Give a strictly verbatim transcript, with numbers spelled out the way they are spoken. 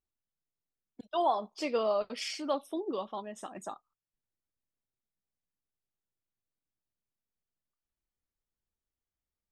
你就往这个诗的风格方面想一想。